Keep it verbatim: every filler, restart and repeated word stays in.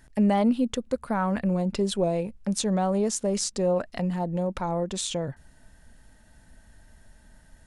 And then he took the crown and went his way, and Sir Melias lay still and had no power to stir.